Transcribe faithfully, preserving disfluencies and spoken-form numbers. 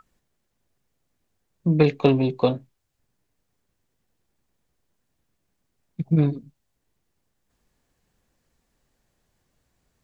बिल्कुल बिल्कुल। हम्म।